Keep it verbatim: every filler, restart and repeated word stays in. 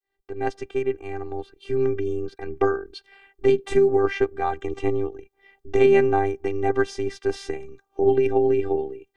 domesticated animals, human beings, and birds. They too worship God continually. Day and night they never cease to sing, Holy, holy, holy,